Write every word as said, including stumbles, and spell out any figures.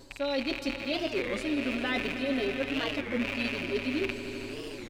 so jetti jetti o somi dum laabi dene e dotuma cakkon tiidi be didi